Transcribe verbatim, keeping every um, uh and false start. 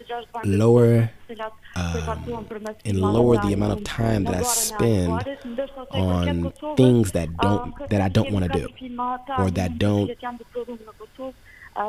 lower um, and lower the amount of time that I spend on things that don't that I don't want to do or that don't